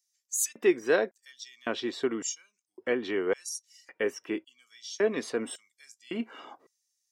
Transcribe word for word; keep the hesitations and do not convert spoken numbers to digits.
C'est exact, L G Energy Solutions ou L G E S, S K Innovation et Samsung S D I